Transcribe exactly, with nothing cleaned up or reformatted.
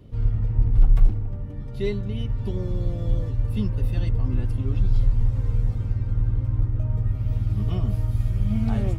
Quel est ton film préféré parmi la trilogie? Mmh. Mmh. Allez.